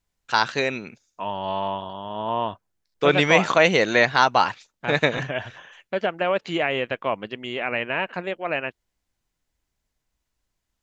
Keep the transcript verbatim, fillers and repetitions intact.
ขาขึ้นอ๋อตัวนี้ไม่แล้วแต่ก่อนค่อยเห็นเลยห้าบาท อ่ะถ้าจำได้ว่า ที ไอ แต่ก่อนมันจะมีอะไรนะเขาเรียกว่าอะไรนะ